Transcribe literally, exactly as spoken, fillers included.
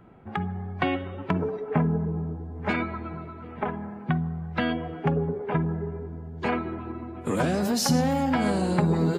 Whoever said love